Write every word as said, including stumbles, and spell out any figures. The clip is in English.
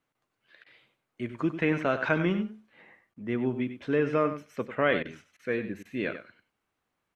"If good things are coming, they will be pleasant surprises," said the seer.